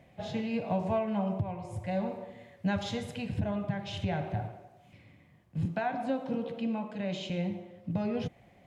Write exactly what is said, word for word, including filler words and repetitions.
Walczyli o wolną Polskę na wszystkich frontach świata. W bardzo krótkim okresie, bo już